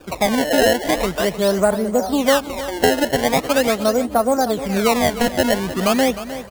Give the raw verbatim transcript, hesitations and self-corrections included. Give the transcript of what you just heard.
El precio del barril de crudo debe pertenecer de los noventa dólares y millones de este medicina M E X.